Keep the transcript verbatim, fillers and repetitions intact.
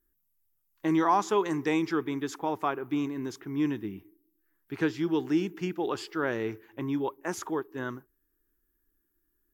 And you're also in danger of being disqualified of being in this community because you will lead people astray and you will escort them